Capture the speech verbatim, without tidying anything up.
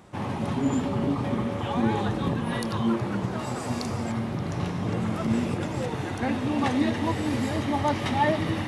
Kannst du mal hier gucken, hier ist noch was frei.